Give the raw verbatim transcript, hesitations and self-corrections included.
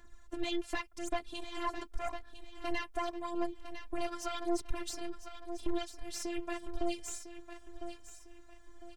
The main fact is that he had a problem, and at that moment, when it was on his person, he was pursued by the police.